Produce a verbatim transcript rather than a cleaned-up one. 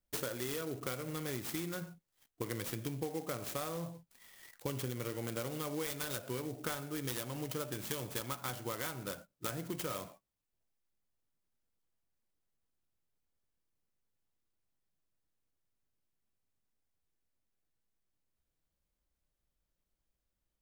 Salí a buscar una medicina porque me siento un poco cansado. Cónchale, me recomendaron una buena, la estuve buscando y me llama mucho la atención. Se llama ashwagandha. ¿La has escuchado?